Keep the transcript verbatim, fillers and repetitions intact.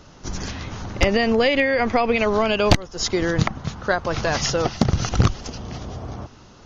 And then later, I'm probably going to run it over with the scooter and crap like that, so...